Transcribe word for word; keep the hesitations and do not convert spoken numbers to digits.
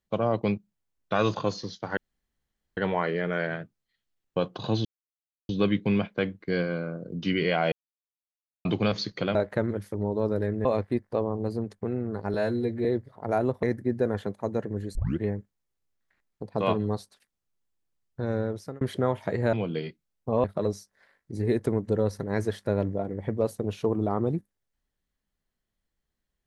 صراحة كنت عايز أتخصص في حاجة معينة يعني. فالتخصص ده بيكون محتاج جي بي اي عالي. عندكم نفس الكلام؟ أكمل في الموضوع ده لأن اه أكيد طبعا لازم تكون على الأقل جايب على الأقل كويس جدا عشان تحضر ماجستير يعني عشان تحضر صح. الماستر. أه بس أنا مش ناوي الحقيقة. ولا إيه؟ اه خلاص، زهقت من الدراسة، أنا عايز أشتغل بقى، أنا بحب أصلا الشغل العملي.